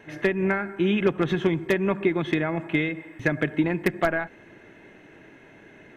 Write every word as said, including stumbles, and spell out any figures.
externa y los procesos internos que consideramos que sean pertinentes para